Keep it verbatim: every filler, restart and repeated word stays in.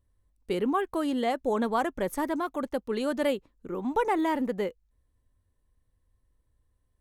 பெருமாள் கோயில்ல போன வாரம் பிரசாதமா கொடுத்த புளியோதரை ரொம்ப நல்லா இருந்தது.